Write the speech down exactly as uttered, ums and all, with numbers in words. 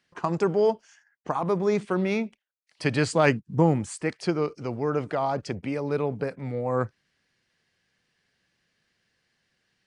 comfortable, probably for me, to just like, boom, stick to the, the word of God, to be a little bit more